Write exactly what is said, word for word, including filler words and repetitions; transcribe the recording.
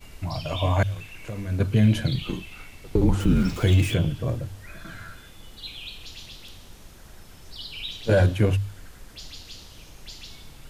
码的话，还有专门的编程部，都是可以选择的。对，就是